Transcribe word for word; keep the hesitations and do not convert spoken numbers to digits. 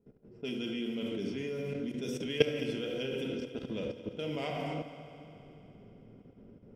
الصيدلية المركزية لتسريع إجراءات الاستخلاص، وتم عقد